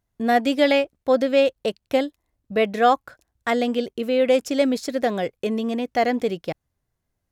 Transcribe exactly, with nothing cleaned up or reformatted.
നദികളെ പൊതുവെ എക്കൽ, ബെഡ്റോക്ക് അല്ലെങ്കിൽ ഇവയുടെ ചില മിശ്രിതങ്ങൾ എന്നിങ്ങനെ തരംതിരിക്കാം.